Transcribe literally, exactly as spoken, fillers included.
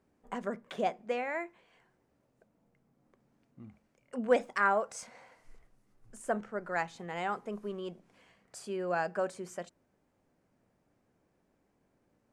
ever get there mm. without some progression. And I don't think we need to uh, go to such